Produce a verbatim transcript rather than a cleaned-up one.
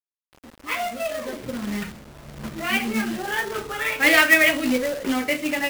भाई आपने मेरे पूछे तो नोटिस नहीं करना